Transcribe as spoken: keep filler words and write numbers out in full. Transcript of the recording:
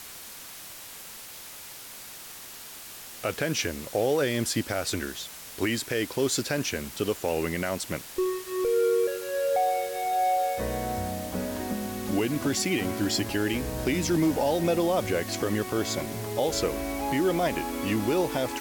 Attention all A M C passengers. Please pay close attention to the following announcement. When proceeding through security, please remove all metal objects from your person. Also, be reminded you will have to